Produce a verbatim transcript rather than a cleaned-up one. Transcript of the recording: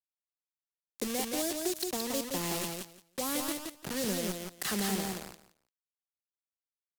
The network was founded by Juan Bruno Caamano.